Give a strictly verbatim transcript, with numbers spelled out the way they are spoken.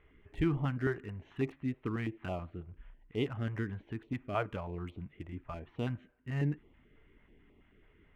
two hundred sixty-three thousand eight hundred sixty-five dollars and eighty-five cents in